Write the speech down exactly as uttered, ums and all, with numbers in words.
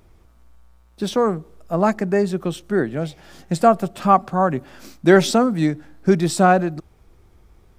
Just sort of a lackadaisical spirit. You know, it's, it's not the top priority. There are some of you who decided